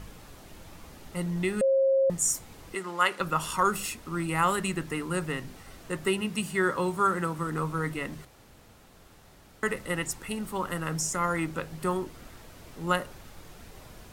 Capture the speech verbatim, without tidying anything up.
and new in light of the harsh reality that they live in, that they need to hear over and over and over again. And it's painful, and I'm sorry, but don't let